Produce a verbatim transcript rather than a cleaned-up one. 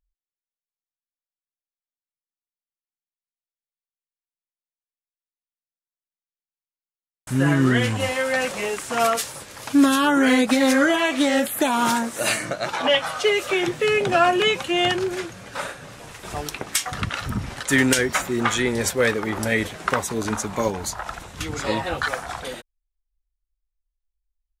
Mm. The reggae, reggae sauce. My reggae, reggae sauce. Next chicken finger licking. Do note the ingenious way that we've made bottles into bowls. See?